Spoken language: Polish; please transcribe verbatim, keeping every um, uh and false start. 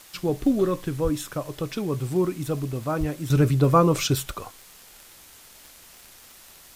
Szło pół roty wojska, otoczyło dwór i zabudowania i zrewidowano wszystko.